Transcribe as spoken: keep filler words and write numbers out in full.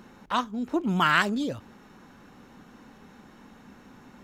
อ้าวมึงพูดหมาอย่างนี้เหรอ